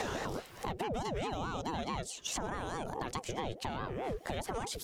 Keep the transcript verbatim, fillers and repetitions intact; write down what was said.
별표는 왜 너와 오늘 어제 수상을 하는 날짜 규정이 있죠. 그게 삼월 십삼일